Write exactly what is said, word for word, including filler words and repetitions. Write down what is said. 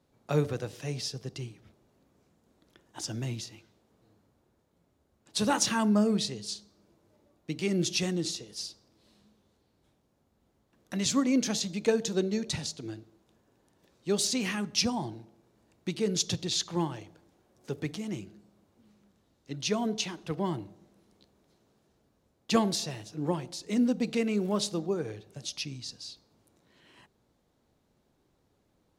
over the face of the deep. That's amazing. So that's how Moses begins Genesis. And it's really interesting. If you go to the New Testament, you'll see how John begins to describe the beginning. In John chapter one, John says and writes, in the beginning was the Word, that's Jesus.